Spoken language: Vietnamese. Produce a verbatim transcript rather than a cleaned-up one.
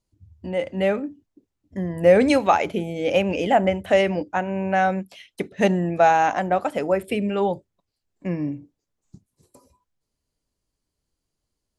Nè- nếu ừ, nếu như vậy thì em nghĩ là nên thuê một anh um, chụp hình và anh đó có thể quay phim luôn. Ừ.